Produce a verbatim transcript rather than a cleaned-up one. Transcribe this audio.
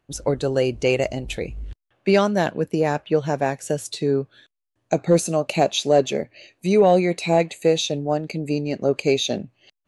or delayed data entry. Beyond that, with the app, you'll have access to a personal catch ledger. View all your tagged fish in one convenient location.